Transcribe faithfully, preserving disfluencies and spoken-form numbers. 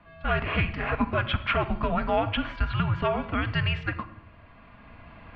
I'd hate to have a bunch of trouble going on just as Louis Arthur and Denise Nicole